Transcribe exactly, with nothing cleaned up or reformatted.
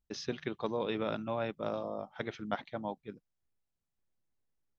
السلك القضائي بقى، ان هو يبقى حاجة في المحكمة وكده.